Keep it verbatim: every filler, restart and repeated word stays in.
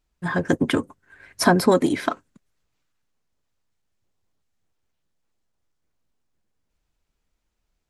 他可能就传错地方。